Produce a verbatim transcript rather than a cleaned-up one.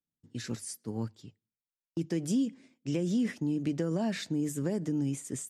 і жорстокі. І тоді для їхньої бідолашної зведеної сестри